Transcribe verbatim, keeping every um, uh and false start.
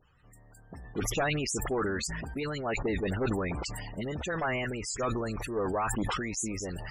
With Chinese supporters feeling like they've been hoodwinked, and Inter Miami struggling through a rocky preseason,